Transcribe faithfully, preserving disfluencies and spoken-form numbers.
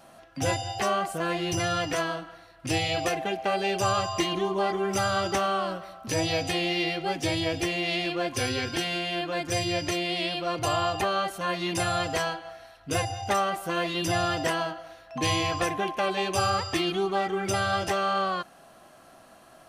தத்தா சாயிநாதா தேவர்கள் தலைவா திருவருள்நாதா ஜெய தேவ ஜெய தேவ ஜெய தேவ ஜெய தேவ பாபா சாயிநாதா தத்தா சாயிநாதா தேவர்கள் தலைவா திருவருள்நாதா.